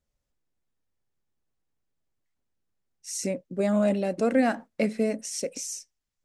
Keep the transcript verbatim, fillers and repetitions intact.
Sí, voy a mover la torre a F seis.